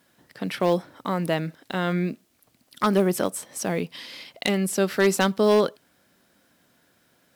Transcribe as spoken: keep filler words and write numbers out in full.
control on them, um, on the results, sorry. And so, for example,